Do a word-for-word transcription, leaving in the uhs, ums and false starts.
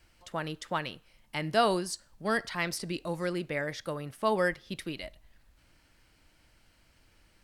twenty twenty. And those weren't times to be overly bearish going forward, he tweeted.